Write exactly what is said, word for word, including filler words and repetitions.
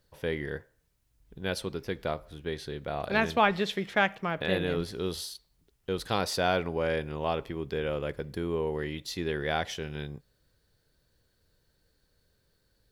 figure. And that's what the TikTok was basically about. And, and that's then, why I just retract my opinion. And it was, it was, it was kind of sad in a way. And a lot of people did a, like a duo where you'd see their reaction and